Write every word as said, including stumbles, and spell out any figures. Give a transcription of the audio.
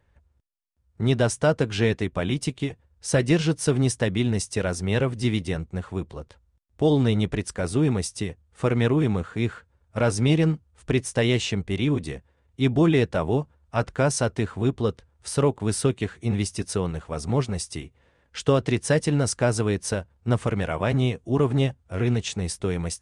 Недостаток же этой политики содержится в нестабильности размеров дивидендных выплат, полной непредсказуемости формируемых их размерен в предстоящем периоде и, более того, отказ от их выплат в срок высоких инвестиционных возможностей, что отрицательно сказывается на формировании уровня рыночной стоимости